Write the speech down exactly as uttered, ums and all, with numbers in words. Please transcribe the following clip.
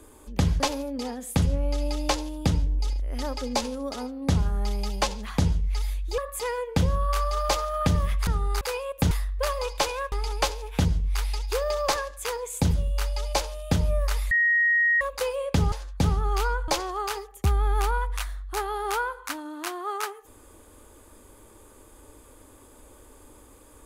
Playing your string, helping you unwind. You turn your heartbeat, but I can't hide. You want to steal people's hearts, hearts.